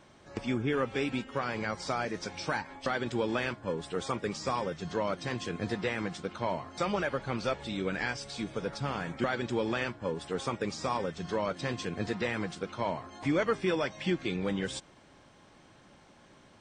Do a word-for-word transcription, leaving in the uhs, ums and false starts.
If you hear a baby crying outside, it's a trap. Drive into a lamppost or something solid to draw attention and to damage the car. Someone ever comes up to you and asks you for the time, drive into a lamppost or something solid to draw attention and to damage the car. If you ever feel like puking when you're